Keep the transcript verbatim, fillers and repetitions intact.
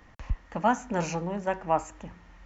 квас на ржаной закваске